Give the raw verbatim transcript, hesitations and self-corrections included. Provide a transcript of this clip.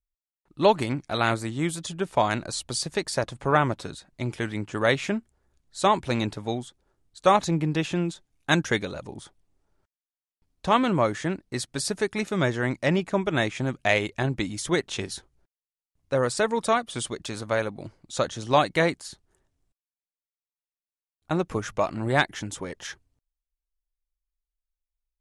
Logging allows the user to define a specific set of parameters, including duration, sampling intervals, starting conditions, and trigger levels. Time and motion is specifically for measuring any combination of A and B switches. There are several types of switches available, such as light gates and the push-button reaction switch.